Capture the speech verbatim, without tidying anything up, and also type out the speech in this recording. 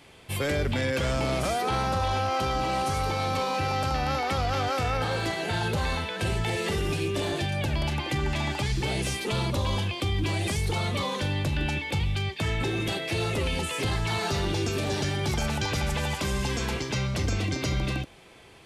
enfermera. Para la eternidad, nuestro amor, nuestro amor, una caricia aliviar.